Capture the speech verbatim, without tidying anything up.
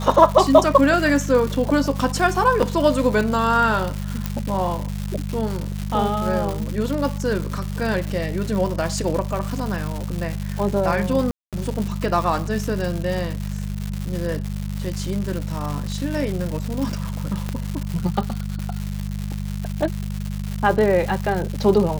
진짜 그래야 되겠어요. 저 그래서 같이 할 사람이 없어가지고 맨날 막 좀 아. 그래요. 요즘 같은 가끔 이렇게 요즘 워낙 날씨가 오락가락 하잖아요. 근데 맞아요. 날 좋은 무조건 밖에 나가 앉아 있어야 되는데 이제 제 지인들은 다 실내에 있는 걸 선호하더라고요. 다들 약간 저도 그런